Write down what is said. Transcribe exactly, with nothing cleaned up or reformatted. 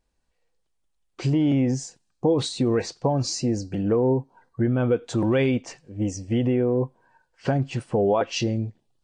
Please post your responses below. Remember to rate this video. Thank you for watching.